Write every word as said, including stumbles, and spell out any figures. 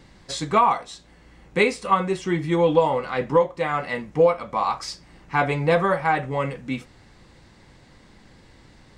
cigars. Based on this review alone, I broke down and bought a box, having never had one before.